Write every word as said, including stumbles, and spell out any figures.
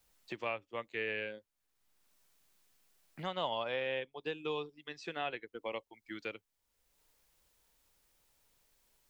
Si fa si può anche... No, no, è modello dimensionale che preparo a computer.